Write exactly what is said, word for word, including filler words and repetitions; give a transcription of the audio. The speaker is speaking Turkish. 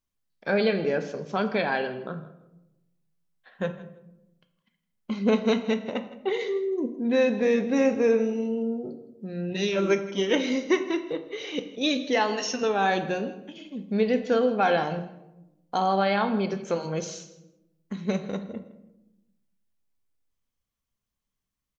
Öyle mi diyorsun? Son kararın mı? Dı dı dı dın. Ne yazık ki. İlk yanlışını verdin. Myrtle Varen. Ağlayan Myrtle'mış.